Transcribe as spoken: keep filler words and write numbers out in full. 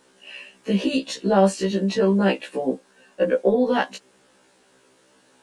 The heat lasted until nightfall, and all that